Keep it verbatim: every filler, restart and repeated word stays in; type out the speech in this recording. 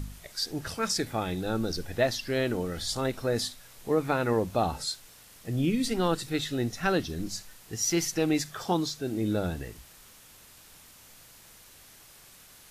and classifying them as a pedestrian or a cyclist or a van or a bus. And using artificial intelligence, the system is constantly learning.